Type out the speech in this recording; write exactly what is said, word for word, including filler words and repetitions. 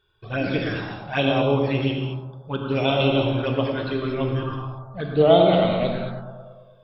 على روحهم والدعاء لهم بالرحمة والمغفرة. الدعاء